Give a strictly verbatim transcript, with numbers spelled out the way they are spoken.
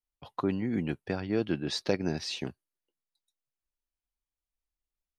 alors connu une période de stagnation.